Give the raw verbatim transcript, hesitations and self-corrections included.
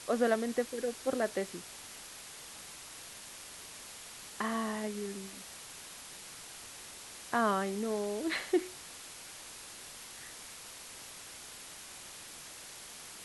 ¿O solamente fueron por la tesis? Ay, Dios mío. Ay, no.